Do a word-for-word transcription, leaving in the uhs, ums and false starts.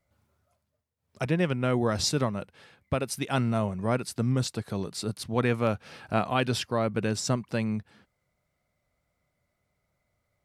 I don't even know where I sit on it, but it's the unknown, right? It's the mystical. It's it's whatever uh, I describe it as something